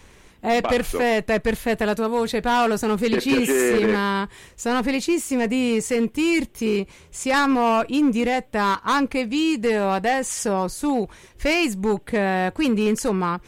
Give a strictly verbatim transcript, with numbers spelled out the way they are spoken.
È Passo. perfetta, è perfetta la tua voce, Paolo, sono felicissima, sono felicissima di sentirti. Siamo in diretta anche video adesso su Facebook, quindi insomma